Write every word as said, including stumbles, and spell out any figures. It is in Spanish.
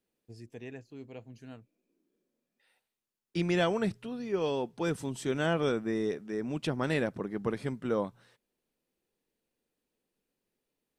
Necesitaría el estudio para funcionar. Y mira, un estudio puede funcionar de, de muchas maneras, porque por ejemplo,